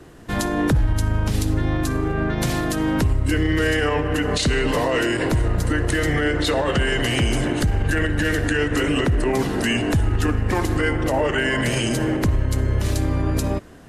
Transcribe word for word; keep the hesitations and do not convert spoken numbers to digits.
पिछे लाए ते किन्ने चारे नी गिन गिन के दिल तोड़ती जो टुटते तारे नी।